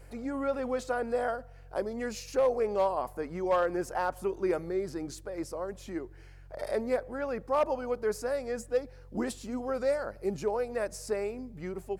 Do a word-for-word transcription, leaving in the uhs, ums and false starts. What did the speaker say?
Do you really wish I'm there? I mean, you're showing off that you are in this absolutely amazing space, aren't you? And yet, really, probably what they're saying is they wish you were there, enjoying that same beautiful